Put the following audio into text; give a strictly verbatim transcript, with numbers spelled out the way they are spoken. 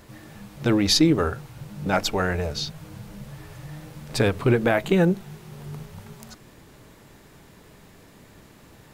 the receiver, that's where it is. To put it back in,